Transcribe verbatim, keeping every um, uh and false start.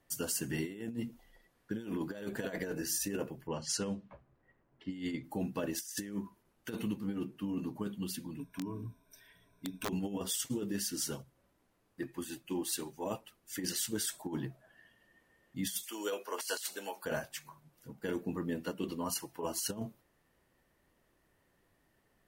da C B N. Em primeiro lugar, eu quero agradecer à população que compareceu tanto no primeiro turno quanto no segundo turno e tomou a sua decisão, depositou o seu voto, fez a sua escolha. Isto é um processo democrático. Então, quero cumprimentar toda a nossa população